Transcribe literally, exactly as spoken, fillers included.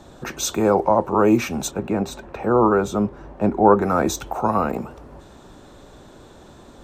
scale operations against terrorism and organized crime.